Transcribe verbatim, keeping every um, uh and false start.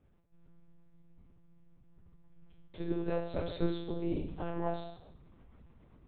Do that successfully, I must